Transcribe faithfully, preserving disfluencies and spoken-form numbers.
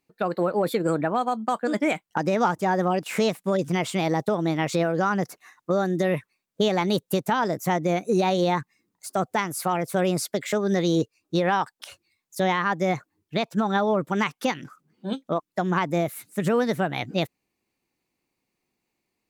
uppdraget år, år tjugohundra. Vad var bakgrunden till det? Ja, det var att jag hade varit chef på internationella atomenergiorganet och under hela nittiotalet så hade I A E A stått ansvaret för inspektioner i Irak. Så jag hade rätt många år på nacken mm. och de hade förtroende för mig.